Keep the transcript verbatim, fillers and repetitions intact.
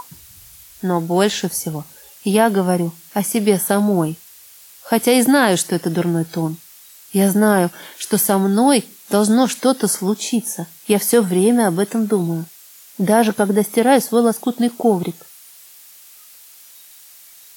Но больше всего я говорю о себе самой. Хотя и знаю, что это дурной тон. Я знаю, что со мной должно что-то случиться. Я все время об этом думаю. Даже когда стираю свой лоскутный коврик.